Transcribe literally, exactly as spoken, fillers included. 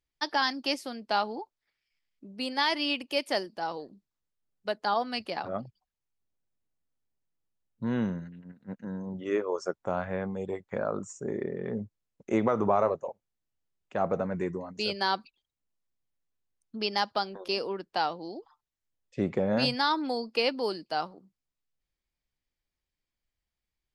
बिना कान के सुनता हूँ, बिना रीढ़ के चलता हूँ। बताओ मैं क्या हूँ। अच्छा। हम्म हम्म, हम्म, ये हो सकता है मेरे ख्याल से। एक बार दोबारा बताओ, क्या पता मैं दे दूं आंसर। बिना बिना पंख के हम्म। उड़ता हूँ, ठीक है। बिना मुंह के बोलता हूँ।